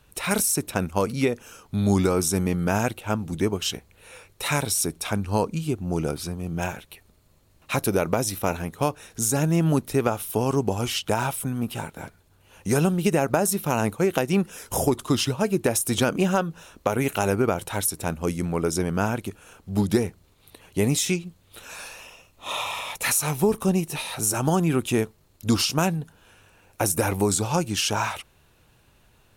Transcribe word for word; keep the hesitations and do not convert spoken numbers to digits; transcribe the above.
ترس تنهایی ملازم مرگ هم بوده باشه. ترس تنهایی ملازم مرگ. حتی در بعضی فرهنگ ها زن متوفا رو باهاش دفن میکردن. یالا میگه در بعضی فرهنگ های قدیم خودکشی های دست جمعی هم برای غلبه بر ترس تنهایی ملازم مرگ بوده. یعنی چی؟ تصور کنید زمانی رو که دشمن از دروازه های شهر